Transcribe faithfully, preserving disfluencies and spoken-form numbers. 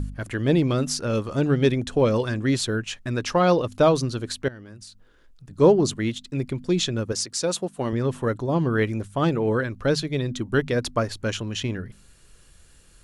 After many months of unremitting toil and research and the trial of thousands of experiments, the goal was reached in the completion of a successful formula for agglomerating the fine ore and pressing it into briquettes by special machinery.